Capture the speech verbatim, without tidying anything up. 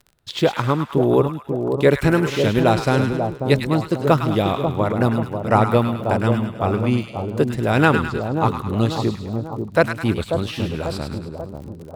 چھِ اہم طور کیرتھنم شٲمِل آسان، یتھ منٛز تہٕ کانٛہہ یا ورنم، راگم، تنم، پلوی تہٕ تھِلانہ منٛز اکھ منٲسِب ترتیٖبس منٛز شٲمِل آسان۔